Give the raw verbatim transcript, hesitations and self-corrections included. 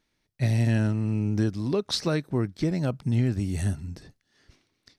And it looks like we're getting up near the end.